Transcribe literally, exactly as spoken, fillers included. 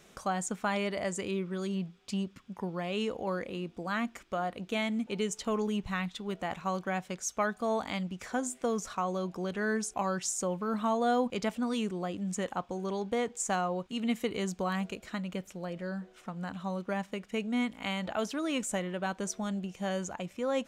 classify it as a really deep gray or a black, but again, it is totally packed with that holographic sparkle, and because those hollow glitters are silver hollow, it definitely lightens it up a little bit, so even if it is black, it kind of gets lighter from that holographic pigment. And I was really excited about this one because I feel like